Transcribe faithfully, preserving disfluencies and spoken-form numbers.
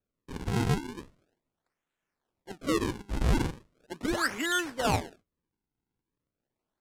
We're here, though.